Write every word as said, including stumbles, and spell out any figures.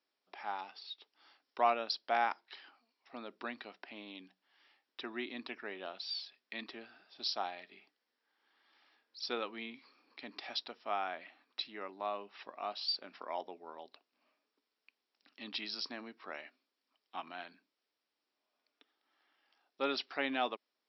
past brought us back from the brink of pain to reintegrate us into society so that we can testify to your love for us and for all the world. In Jesus' name we pray. Amen. Let us pray now the